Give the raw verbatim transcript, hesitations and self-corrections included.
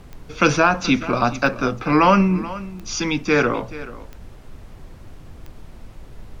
Frassati plot at the Pelon Cimitero.